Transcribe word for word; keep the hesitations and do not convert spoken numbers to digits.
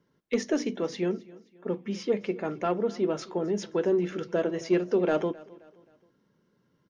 Esta situación propicia que cántabros y vascones puedan disfrutar de cierto grado